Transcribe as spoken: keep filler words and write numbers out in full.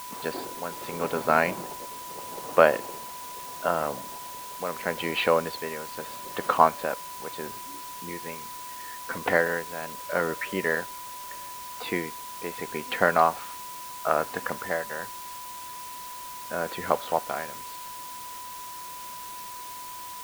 just one single design, but um, what I'm trying to show in this video is just the concept, which is using comparators and a repeater to basically turn off uh, the comparator uh, to help swap the items.